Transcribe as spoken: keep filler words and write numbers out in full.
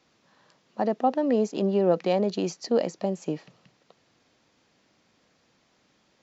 but the problem is in Europe the energy is too expensive